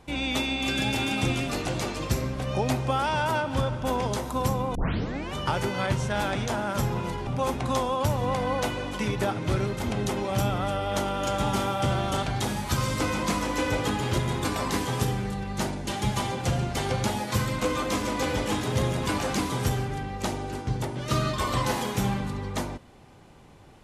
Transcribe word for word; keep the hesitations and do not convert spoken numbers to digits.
Umpama pokok, aduhai sayang, pokok tidak berbuah.